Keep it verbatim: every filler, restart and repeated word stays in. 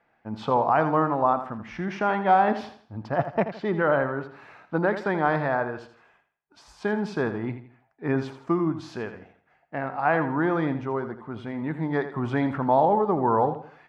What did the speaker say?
And so I learn a lot from shoe shine guys and taxi drivers. The next thing I had is Sin City is food city. And I really enjoy the cuisine. You can get cuisine from all over the world.